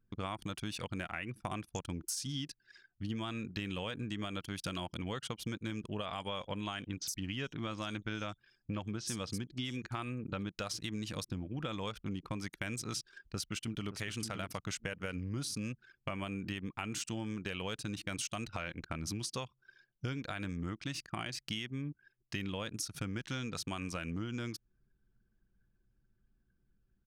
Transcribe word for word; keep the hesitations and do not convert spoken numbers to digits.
Fotograf natürlich auch in der Eigenverantwortung zieht, wie man den Leuten, die man natürlich dann auch in Workshops mitnimmt oder aber online inspiriert über seine Bilder, noch ein bisschen was mitgeben kann, damit das eben nicht aus dem Ruder läuft und die Konsequenz ist, dass bestimmte Locations halt einfach gesperrt werden müssen, weil man dem Ansturm der Leute nicht ganz standhalten kann. Es muss doch irgendeine Möglichkeit geben, den Leuten zu vermitteln, dass man seinen Müll nirgends